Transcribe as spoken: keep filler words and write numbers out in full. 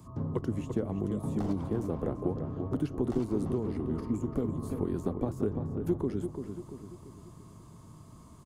Oczywiście amunicji mu nie zabrakło, gdyż po drodze zdążył już uzupełnić swoje zapasy, wykorzystując